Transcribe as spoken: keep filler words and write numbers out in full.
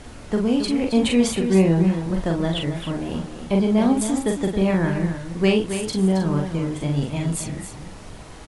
The waiter enters the room with a letter for me and announces that the bearer waits to know if there is any answer.